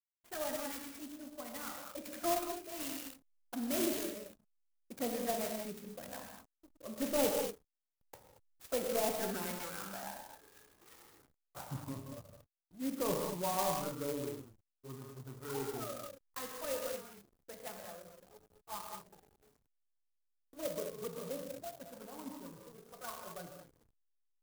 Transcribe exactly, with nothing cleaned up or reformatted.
So in N X T two point oh, it's going to be amazing because it's N X T two point oh. Just like, like wrap your mind around that. Nico Suave was was a very good. I quite like the Kevin Owens show. Awesome. Yeah, but, but the whole purpose of an Owens show is to come out and like